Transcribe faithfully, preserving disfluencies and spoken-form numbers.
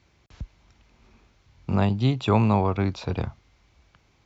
найди темного рыцаря